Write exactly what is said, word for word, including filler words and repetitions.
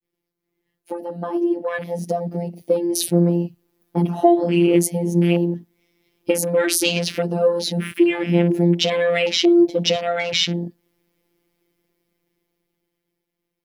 For the Mighty One has done great things for me, and holy is his name. His mercy is for those who fear him from generation to generation.